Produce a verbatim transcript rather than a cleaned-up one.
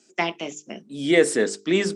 that as well. Yes, yes. Please